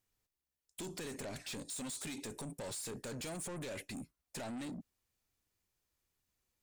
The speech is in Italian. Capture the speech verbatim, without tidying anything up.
Tutte le tracce sono scritte e composte da John Fogerty, tranne